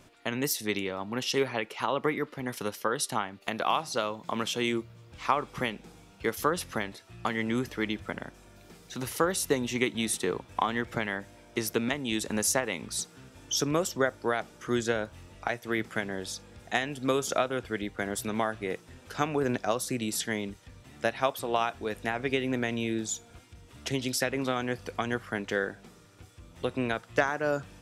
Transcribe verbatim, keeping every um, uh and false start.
And in this video, I'm going to show you how to calibrate your printer for the first time, and also I'm going to show you how to print your first print on your new three D printer. So the first thing you should get used to on your printer is the menus and the settings. So most RepRap, Prusa, i three printers, and most other three D printers in the market come with an L C D screen that helps a lot with navigating the menus, changing settings on your, th on your printer, looking up data,